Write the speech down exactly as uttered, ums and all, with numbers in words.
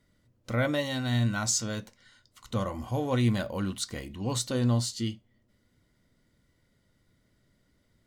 premenené na svet, v ktorom hovoríme o ľudskej dôstojnosti,